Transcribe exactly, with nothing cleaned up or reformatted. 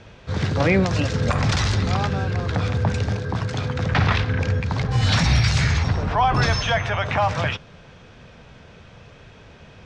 वही वही ना ना ना Primary objective accomplished.